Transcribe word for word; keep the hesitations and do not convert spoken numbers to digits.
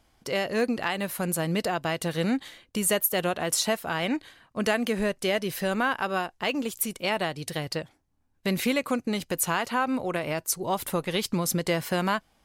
er irgendeine von seinen Mitarbeiterinnen, die setzt er dort als Chef ein und dann gehört der die Firma, aber eigentlich zieht er da die Drähte. Wenn viele Kunden nicht bezahlt haben oder er zu oft vor Gericht muss mit der Firma,